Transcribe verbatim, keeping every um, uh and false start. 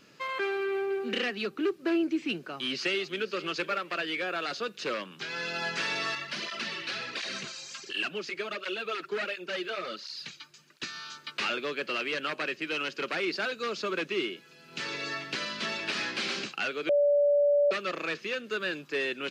Radio Club veinticinco. Y seis minutos nos separan para llegar a las ocho. La música ahora del level cuarenta y dos. Algo que todavía no ha aparecido en nuestro país. Algo sobre ti. Algo de... cuando recientemente...